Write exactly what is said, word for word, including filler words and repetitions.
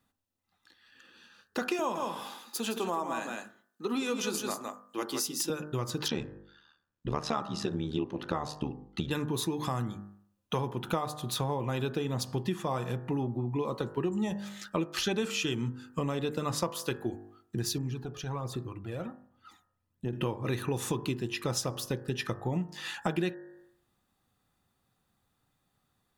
Tak jo, cože to máme? druhého března dva tisíce dvacet tři. dvacátý sedmý díl podcastu Týden poslouchání. Toho podcastu, co ho najdete i na Spotify, Apple, Google a tak podobně, ale především ho najdete na Substacku, kde si můžete přihlásit odběr. Je to rychlofky tečka substack tečka com a kde